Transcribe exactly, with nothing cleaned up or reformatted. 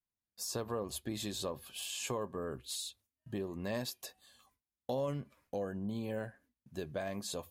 Several species of shorebirds build nests on or near the banks of